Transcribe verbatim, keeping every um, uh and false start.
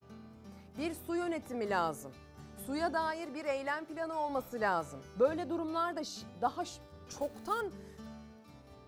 Bir su yönetimi lazım. Suya dair bir eylem planı olması lazım. Böyle durumlarda daha çoktan